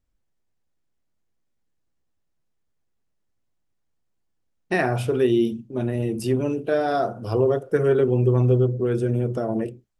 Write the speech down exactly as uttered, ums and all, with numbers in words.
হ্যাঁ, আসলে এই মানে জীবনটা ভালো রাখতে হলে বন্ধু বান্ধবের প্রয়োজনীয়তা অনেক।